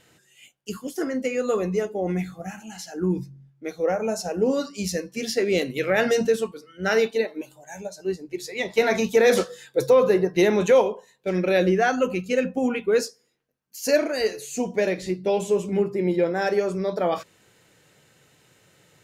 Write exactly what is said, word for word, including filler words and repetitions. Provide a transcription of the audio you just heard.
Y justamente ellos lo vendían como mejorar la salud, mejorar la salud y sentirse bien. Y realmente eso, pues nadie quiere mejorar la salud y sentirse bien. ¿Quién aquí quiere eso? Pues todos diremos yo, pero en realidad lo que quiere el público es ser eh, súper exitosos, multimillonarios, no trabajar